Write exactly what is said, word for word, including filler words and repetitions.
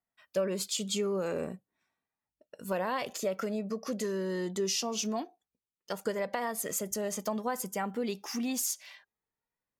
dans le studio, euh, voilà, qui a connu beaucoup de, de changements. Parce que t'as pas, cet, cet endroit, c'était un peu les coulisses